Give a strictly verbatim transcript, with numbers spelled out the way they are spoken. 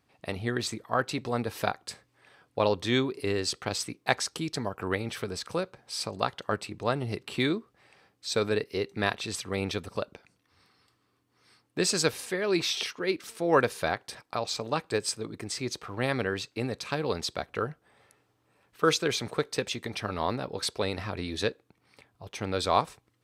And here is the R T blend effect. What I'll do is press the X key to mark a range for this clip, select R T blend and hit Q so that it matches the range of the clip. This is a fairly straightforward effect. I'll select it so that we can see its parameters in the title inspector. First, there's some quick tips you can turn on that will explain how to use it. I'll turn those off.